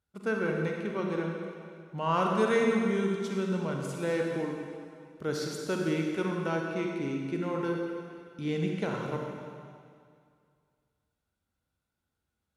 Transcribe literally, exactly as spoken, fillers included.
വെണ്ണയ്ക്ക് പകരം മാർഗരൈൻ ഉപയോഗിച്ചുവെന്ന് മനസ്സിലായപ്പോൾ പ്രശസ്ത ബേക്കർ ഉണ്ടാക്കിയ കേക്കിനോട് എനിക്ക് അറപ്പ്.